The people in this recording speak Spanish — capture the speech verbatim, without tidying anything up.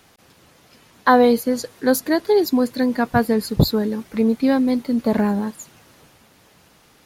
A veces, los cráteres muestran capas del subsuelo, primitivamente enterradas.